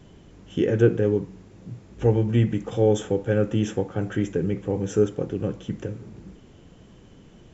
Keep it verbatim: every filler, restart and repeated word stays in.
he added there will probably be calls for penalties for countries that make promises but do not keep them